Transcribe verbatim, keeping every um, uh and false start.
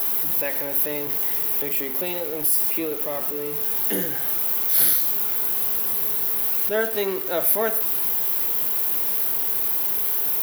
that kind of thing. Make sure you clean it and peel it properly. Another thing, uh, fourth